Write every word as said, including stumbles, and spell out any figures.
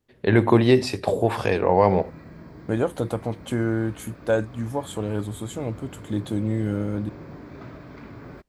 Et le collier, c'est trop frais, genre vraiment. Mais d'ailleurs, t'as, t'as pen- tu, tu t'as dû voir sur les réseaux sociaux un peu toutes les tenues euh,